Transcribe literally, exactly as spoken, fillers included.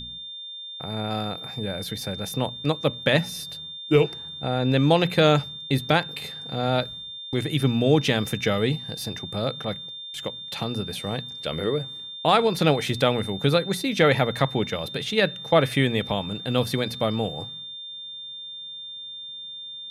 Uh, yeah, as we said, that's not, not the best. Nope. Uh, and then Monica is back uh, with even more jam for Joey at Central Perk. Like, she's got tons of this, right? Jam everywhere. I want to know what she's done with it all, because like, we see Joey have a couple of jars, but she had quite a few in the apartment and obviously went to buy more.